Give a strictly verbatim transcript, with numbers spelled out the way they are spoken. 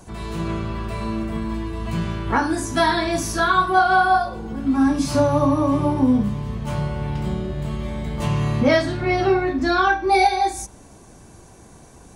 From this valley of sorrow in my soul, there's a river of darkness